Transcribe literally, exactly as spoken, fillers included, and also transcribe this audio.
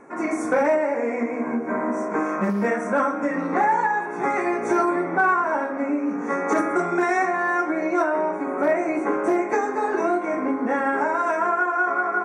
Space, and there's nothing left here to remind me, just the memory of your face. Take a good look at me now.